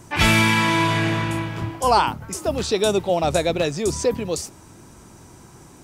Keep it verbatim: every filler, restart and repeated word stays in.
Olá, estamos chegando com o Navega Brasil, sempre mostrando